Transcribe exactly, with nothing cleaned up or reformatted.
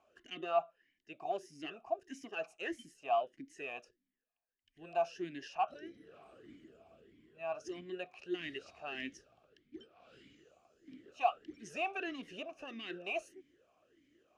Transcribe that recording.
Aber die große Zusammenkunft ist doch als erstes hier aufgezählt. Wunderschöne Schatten. Ja, das ist auch nur eine Kleinigkeit. Tja, sehen wir denn auf jeden Fall mal im nächsten